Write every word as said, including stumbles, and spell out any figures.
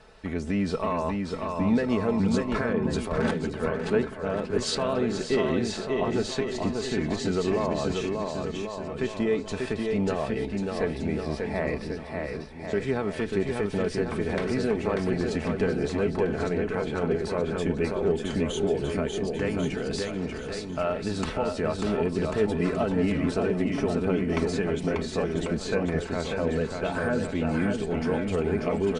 Because these are, these are many hundreds of pounds, if I remember correctly. Uh, the size is under sixty-two. This is a large, fifty-eight to fifty-nine centimetres head. So if you have a fifty-eight to fifty-nine centimetre head, please don't try and win this if you don't. There's no point in having a crash helmet that's either too big or too small. In fact, it's dangerous. Uh, this is a policy item. It would appear to be unused. I don't think Sean Pope, being a serious motorcyclist, would send me a crash helmet that has been used or dropped or anything. I will